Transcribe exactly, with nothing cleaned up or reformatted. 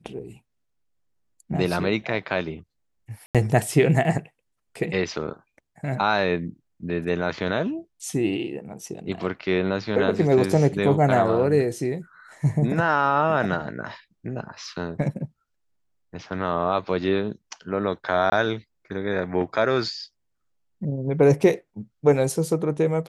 Rey. Del América de Nacional. Cali. Nacional. Ok. Eso. Ah, Ah, de, de- del Nacional. sí, de ¿Y Nacional. por qué el Pero Nacional si porque me usted gustan los es de equipos Bucaramanga? ganadores, ¿sí? No, no, no. No, eso, eso no. Apoye lo local. Creo que Búcaros. Mm, Pero es que, bueno, eso es otro tema,